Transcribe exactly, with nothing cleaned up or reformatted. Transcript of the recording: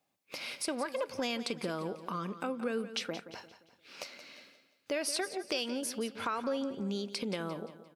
So we're going to plan to go on a road trip. There are certain things we probably need to know